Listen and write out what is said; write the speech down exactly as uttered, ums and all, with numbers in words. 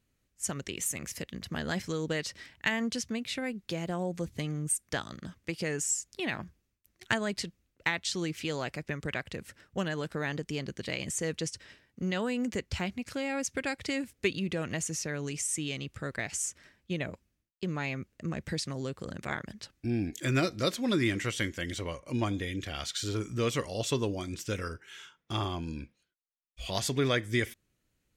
some of these things fit into my life a little bit and just make sure I get all the things done because, you know, I like to actually feel like I've been productive when I look around at the end of the day instead of just knowing that technically I was productive, but you don't necessarily see any progress, you know, in my in my personal local environment. Mm, and that that's one of the interesting things about mundane tasks is that those are also the ones that are um, possibly like the